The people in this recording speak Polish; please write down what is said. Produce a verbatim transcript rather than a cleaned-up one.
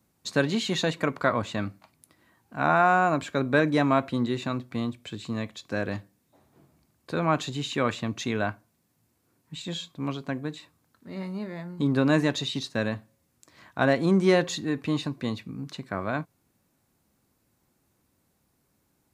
czterdzieści sześć przecinek osiem. A na przykład Belgia ma pięćdziesiąt pięć przecinek cztery. To ma trzydzieści osiem, Chile. Myślisz, to może tak być? Ja nie wiem. Indonezja trzydzieści cztery. Ale Indie pięćdziesiąt pięć. Ciekawe.